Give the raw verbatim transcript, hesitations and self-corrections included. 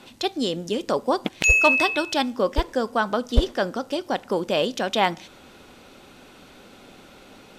trách nhiệm với Tổ quốc. Công tác đấu tranh của các cơ quan báo chí cần có kế hoạch cụ thể rõ ràng,